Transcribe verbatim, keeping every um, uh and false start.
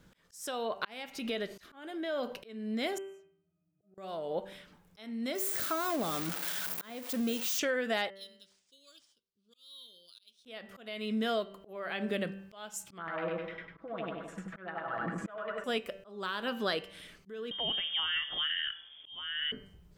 So I have to get a ton of milk in this row, and this column, I have to make sure that in the fourth row, I can't put any milk or I'm going to bust my points for that one. So it's like a lot of like really